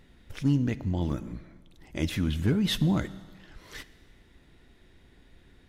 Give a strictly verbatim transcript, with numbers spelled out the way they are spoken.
Pauline McMullen, and she was very smart.